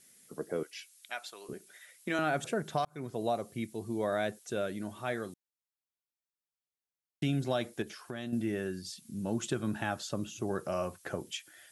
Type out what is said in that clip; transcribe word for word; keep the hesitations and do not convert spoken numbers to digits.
of a coach. Absolutely. You know, and I've started talking with a lot of people who are at, uh, you know, higher levels. Seems like the trend is most of them have some sort of coach.